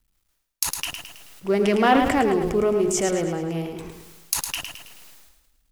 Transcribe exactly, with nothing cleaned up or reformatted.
Gwenge mar Kano puro michele mang'eny.